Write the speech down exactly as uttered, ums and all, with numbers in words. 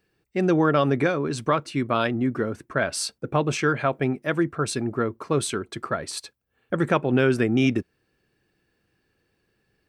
In the Word on the Go is brought to you by New Growth Press, the publisher helping every person grow closer to Christ. Every couple knows they need to